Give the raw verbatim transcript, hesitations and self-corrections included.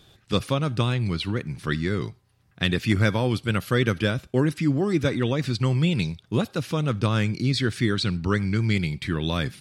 The Fun of Dying was written for you. And if you have always been afraid of death, or if you worry that your life has no meaning, let The Fun of Dying ease your fears and bring new meaning to your life.